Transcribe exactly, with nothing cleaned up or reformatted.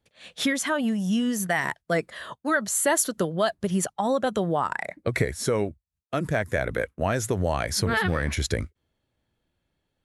Here's how you use that. Like, we're obsessed with the what, but he's all about the why. Okay, so unpack that a bit. Why is the why so much more interesting?